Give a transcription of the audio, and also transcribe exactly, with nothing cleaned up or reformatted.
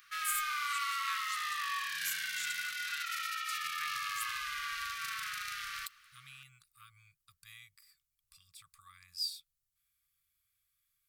I mean, I'm a big Pulitzer Prize